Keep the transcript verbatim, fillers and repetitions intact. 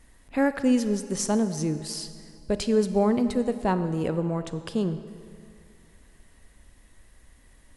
Heracles was the son of Zeus, but he was born into the family of a mortal king.